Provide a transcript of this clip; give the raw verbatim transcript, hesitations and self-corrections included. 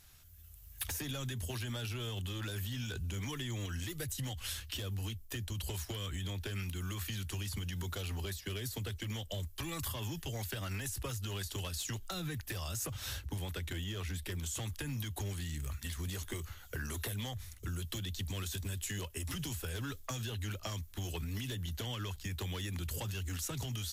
C'est l'un des projets majeurs de la ville de Mauléon. Les bâtiments qui abritaient autrefois une antenne de l'Office de tourisme du Bocage-Bressuire sont actuellement en plein travaux pour en faire un espace de restauration avec terrasse, pouvant accueillir jusqu'à une centaine de convives. Il faut dire que localement, le taux d'équipement de cette nature est plutôt faible, un virgule un pour mille habitants, alors qu'il est en moyenne de trois virgule cinquante-deux.